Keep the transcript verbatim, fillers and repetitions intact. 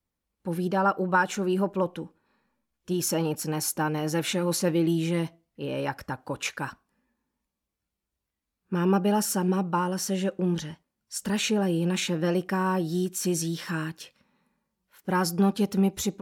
Povídala u Báčovýho plotu. Tý se nic nestane, ze všeho se vylíže, je jak ta kočka. Máma byla sama, bála se, že umře. Strašila ji naše veliká jí cizí cháť. V prázdnotě tmy připl